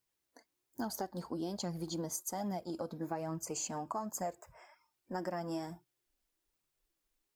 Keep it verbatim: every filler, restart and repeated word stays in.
Na ostatnich ujęciach widzimy scenę i odbywający się koncert. Nagranie